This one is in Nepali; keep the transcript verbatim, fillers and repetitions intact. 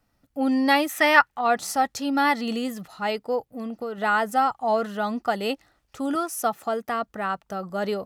उन्नाइस सय अठसट्ठीमा रिलिज भएको उनको राजा और रङ्कले ठुलो सफलता प्राप्त गऱ्यो।